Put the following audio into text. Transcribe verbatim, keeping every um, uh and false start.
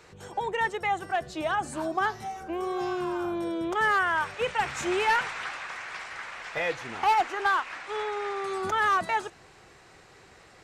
Um grande beijo pra tia Azuma. Hum, ah, e pra tia... Edna. Edna. Hum, ah, beijo.